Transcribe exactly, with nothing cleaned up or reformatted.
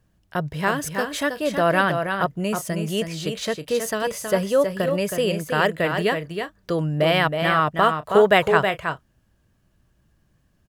अभ्यास कक्षा के दौरान अपने संगीत शिक्षक के साथ सहयोग करने से इनकार कर दिया तो मैं अपना आपा खो बैठा।